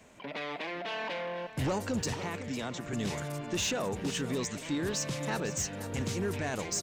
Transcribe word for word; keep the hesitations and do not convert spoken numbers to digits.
Welcome to Hack the Entrepreneur, the show which reveals the fears, habits, and inner battles